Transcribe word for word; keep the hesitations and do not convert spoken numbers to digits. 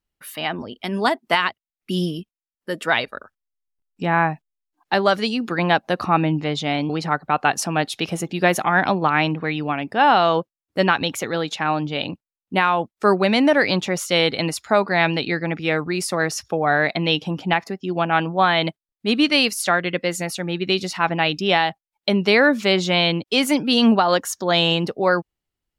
family, and let that be the driver. Yeah. I love that you bring up the common vision. We talk about that so much because if you guys aren't aligned where you want to go, then that makes it really challenging. Now, for women that are interested in this program that you're going to be a resource for and they can connect with you one-on-one, maybe they've started a business or maybe they just have an idea and their vision isn't being well explained, or